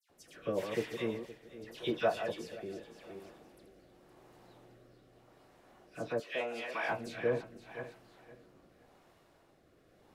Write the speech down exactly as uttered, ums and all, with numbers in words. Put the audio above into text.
twelve fifty to keep that top speed. As I change my attitude,